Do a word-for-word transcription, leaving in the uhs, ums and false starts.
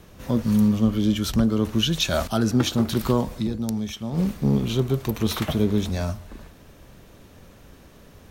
od, można powiedzieć, ósmego roku życia, ale z myślą tylko jedną myślą, żeby po prostu któregoś dnia